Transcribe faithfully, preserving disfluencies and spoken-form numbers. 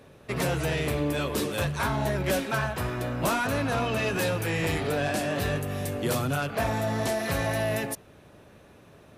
Because they know that I've got my one and only, they'll be glad you're not bad.